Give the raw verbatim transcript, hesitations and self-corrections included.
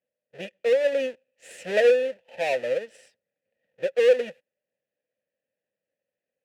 the early slave haulers, the early